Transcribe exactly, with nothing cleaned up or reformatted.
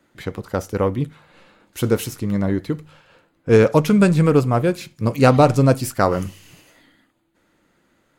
się podcasty robi. Przede wszystkim nie na YouTube. O czym będziemy rozmawiać? No ja bardzo naciskałem.